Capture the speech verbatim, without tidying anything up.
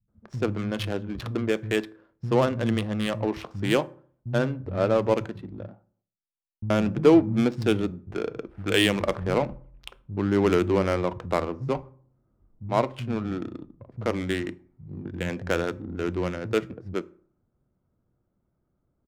تستافد منها شي حاجة اللي تخدم بها في حياتك سواء المهنية أو الشخصية. أند على بركة الله غنبداو بما استجد في الأيام الأخيرة واللي هو العدوان على قطاع غزة. معرفتش شنو الأفكار اللي اللي عندك على هاد العدوان هذا، شنو الأسباب؟